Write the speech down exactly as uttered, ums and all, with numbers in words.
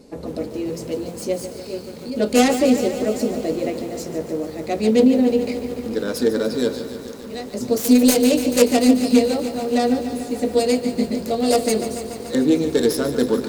Ha compartido experiencias, lo que hace es el próximo taller aquí en la ciudad de Oaxaca. Bienvenido, Eric. Gracias, gracias. ¿Es posible, Eric, dejar el miedo a un lado? Si se puede, ¿cómo lo hacemos? Es bien interesante porque